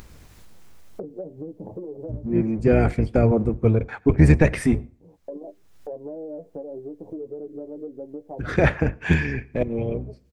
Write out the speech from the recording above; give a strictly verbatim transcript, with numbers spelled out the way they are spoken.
نينجا في التاور دول كله وكريزي تاكسي. والله والله يا اسطى، ازاي تاخد بالك ده الراجل ده بيصعب عليا.